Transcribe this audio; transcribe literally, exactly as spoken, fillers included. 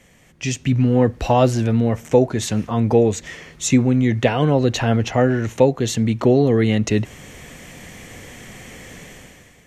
just be more positive and more focused on, on goals. See, when you're down all the time, it's harder to focus and be goal-oriented.